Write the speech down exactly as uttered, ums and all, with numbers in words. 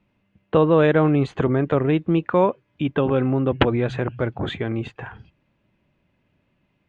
Todo era un instrumento rítmico y todo el mundo podía ser percusionista.